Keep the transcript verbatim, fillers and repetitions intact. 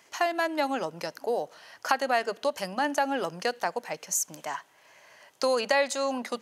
팔만 명을 넘겼고 카드 발급도 백만 장을 넘겼다고 밝혔습니다. 또 이달 중